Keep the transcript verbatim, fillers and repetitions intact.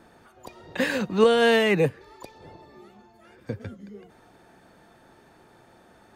Blood.